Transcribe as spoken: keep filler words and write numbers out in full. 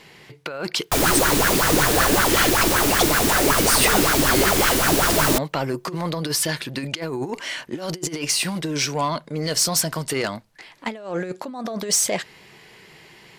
Époque par le commandant de cercle de Gao lors des élections de juin mille neuf cent cinquante et un. Alors, le commandant de cercle